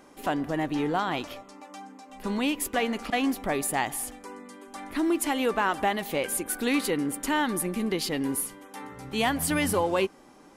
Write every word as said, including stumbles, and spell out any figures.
refund whenever you like? Can we explain the claims process? Can we tell you about benefits, exclusions, terms and conditions? The answer is always